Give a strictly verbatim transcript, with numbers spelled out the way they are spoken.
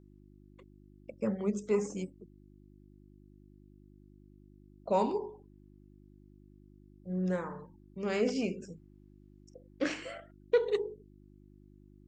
É muito específico. Como? Não, não é Egito.